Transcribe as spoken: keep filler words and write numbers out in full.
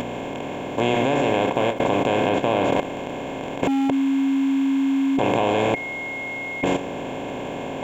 We invest in the correct content as well as compiling